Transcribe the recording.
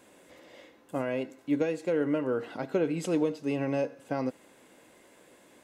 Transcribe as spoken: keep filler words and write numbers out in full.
Alright, you guys gotta remember, I could have easily went to the internet, found the